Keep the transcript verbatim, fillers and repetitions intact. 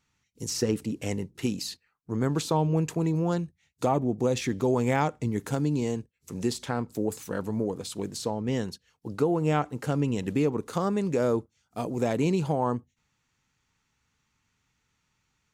in safety and in peace. Remember Psalm one twenty-one? God will bless your going out and your coming in from this time forth forevermore. That's the way the psalm ends. Well, going out and coming in, to be able to come and go uh, without any harm